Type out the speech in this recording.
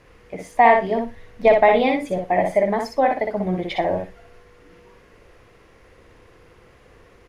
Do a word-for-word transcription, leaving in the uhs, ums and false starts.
estadio y apariencia para ser más fuerte como luchador.